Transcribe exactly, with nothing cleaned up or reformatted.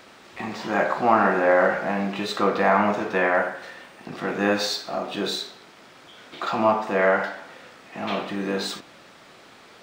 into that corner there and just go down with it there. And for this, I'll just come up there and I'll do this